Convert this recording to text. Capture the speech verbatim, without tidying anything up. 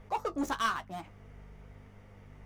ก็คือกูสะอาดไง